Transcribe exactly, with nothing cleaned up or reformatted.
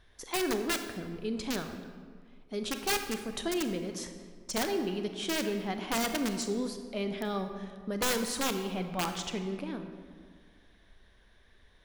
Anna Whitcomb in town, and she kept me for twenty minutes telling me the children had had the measles and how Madame Sweeney had botched her new gown.